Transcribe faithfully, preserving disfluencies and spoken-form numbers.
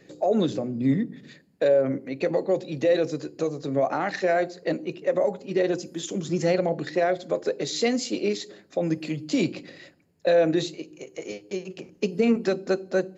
anders dan nu. Um, ik heb ook wel het idee dat het, dat het hem wel aangrijpt. En ik heb ook het idee dat hij soms niet helemaal begrijpt wat de essentie is van de kritiek. Um, dus ik, ik, ik denk dat, dat, dat